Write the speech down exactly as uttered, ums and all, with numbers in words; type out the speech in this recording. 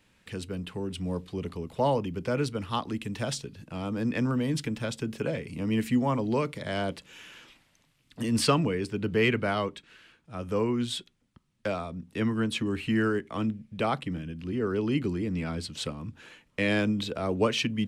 has been towards more political equality, but that has been hotly contested um, and, and remains contested today. I mean, if you want to look at, in some ways, the debate about uh, those um, immigrants who are here undocumentedly or illegally in the eyes of some, and uh, what should be